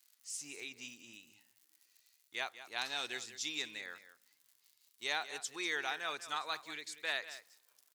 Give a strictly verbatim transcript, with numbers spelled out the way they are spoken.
C A D E. Yep, yeah, I know. There's a G in there. Yeah, it's weird. I know. It's not like you would expect.